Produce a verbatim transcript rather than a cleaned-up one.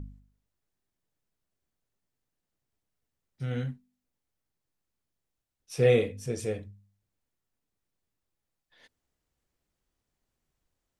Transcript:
Mm. Sí, sí, sí.